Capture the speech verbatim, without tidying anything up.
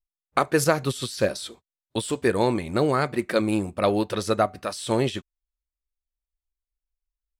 Apesar do sucesso, o Super-Homem não abre caminho para outras adaptações de